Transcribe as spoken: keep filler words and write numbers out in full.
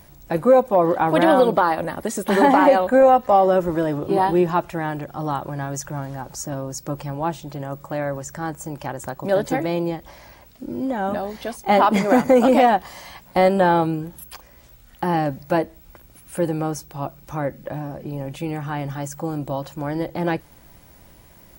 I grew up all around... We'll do a little bio now. This is the little bio. I grew up all over, really. Yeah. We hopped around a lot when I was growing up. So Spokane, Washington, Eau Claire, Wisconsin, Catasauqua, Pennsylvania. No. No, just and, hopping around. Okay. Yeah. And, um, uh, but for the most part, part uh, you know, junior high and high school in Baltimore. And, and I